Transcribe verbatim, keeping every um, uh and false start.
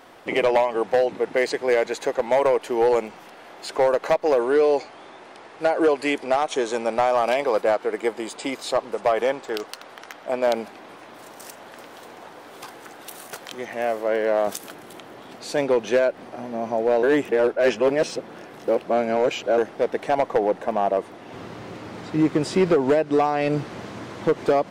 to get a longer bolt, but basically I just took a moto tool and scored a couple of real, not real deep notches in the nylon angle adapter to give these teeth something to bite into. And then you have a uh, single jet, I don't know how well, that the chemical would come out of. So you can see the red line hooked up